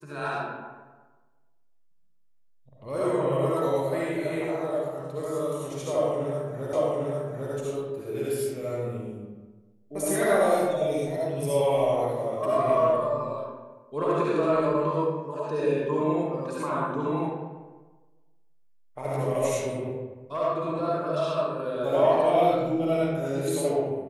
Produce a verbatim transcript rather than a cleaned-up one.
كأس العالم. ايوه انا بقولك هو اي اي حاجه كنت مثلا مش هتعرف منك حاجات، اعرف منك حاجات شويه لبس يعني. بس حاجه على قد يعني حاجات بتظهر كده يعني. اه والله. ورحت ايطاليا برضه، رحت دومو، لو تسمع عن دومو. حد ما يعرفش منه. اه الدومو ده من اشهر آه، طبعا طبعا الدوم ده انا أنا نفسي اروح.